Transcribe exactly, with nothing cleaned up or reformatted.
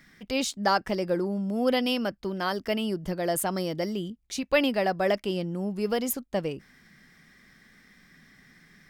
British ದಾಖಲೆಗಳು ಮೂರನೇ ಮತ್ತು ನಾಲ್ಕನೇ ಯುದ್ಧಗಳ ಸಮಯದಲ್ಲಿ ಕ್ಷಿಪಣಿಗಳ ಬಳಕೆಯನ್ನು ವಿವರಿಸುತ್ತವೆ.